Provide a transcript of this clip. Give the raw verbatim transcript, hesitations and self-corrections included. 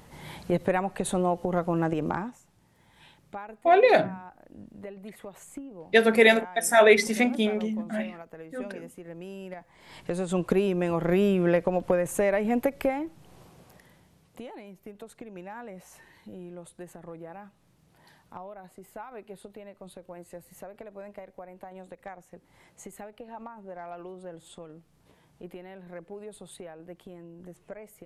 Y esperamos que eso no ocurra con nadie más. Olha, eu tô querendo começar a ler Stephen King. Ai, meu Deus. Mira, eso es un crimen horrible, ¿cómo puede ser? Hay gente que tiene instintos criminales y los desarrollará. Ahora, si sabe que eso tiene consecuencias, si sabe que le pueden caer cuarenta años de cárcel, si sabe que jamás verá la luz del sol y tiene el repudio social de quien desprecia